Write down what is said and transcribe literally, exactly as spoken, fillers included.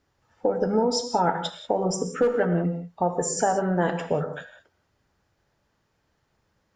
for the most part, follows the programming of the seven network.